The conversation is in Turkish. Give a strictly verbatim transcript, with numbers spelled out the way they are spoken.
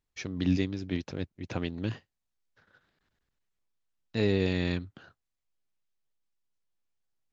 Şu bildiğimiz bir vitamin, vitamin mi? Ee,